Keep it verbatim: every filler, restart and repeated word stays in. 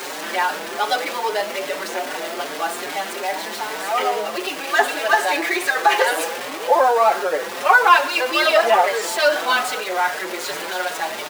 Now, although people will then think that we're some kind of like bust enhancing exercise, oh, we, can, we must we must increase our bust. Or a rock group. Or a rock. We, we yeah. so want to be a rock group. It's just that none of us have any.